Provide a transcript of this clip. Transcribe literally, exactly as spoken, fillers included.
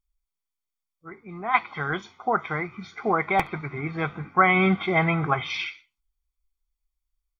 Reenactors portray historic activities of the French and English.